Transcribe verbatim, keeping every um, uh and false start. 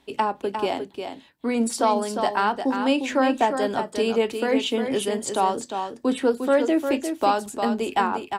the app again. again. Reinstalling, Reinstalling the app the will app make sure make that, sure an, that updated an updated version is installed, installed which will which further, will further fix bugs in the app.